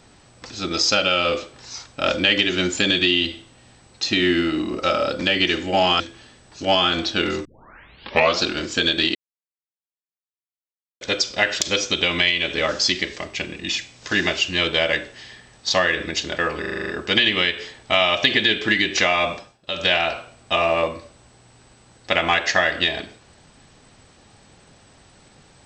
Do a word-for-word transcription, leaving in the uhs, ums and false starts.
This is the set of uh, negative infinity to uh, negative one, one to positive infinity. That's actually, that's the domain of the arcsecant function. You should pretty much know that. I, sorry I didn't mention that earlier. But anyway, uh, I think I did a pretty good job of that, uh, but I might try again.